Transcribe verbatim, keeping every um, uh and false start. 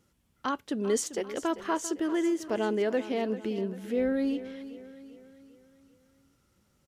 optimistic, optimistic about possibilities, but on the other hand, being very